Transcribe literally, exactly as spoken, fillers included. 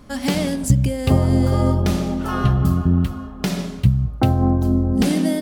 Our hands again.